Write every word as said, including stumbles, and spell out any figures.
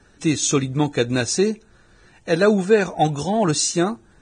solidement cadenassée, elle a ouvert en grand le sien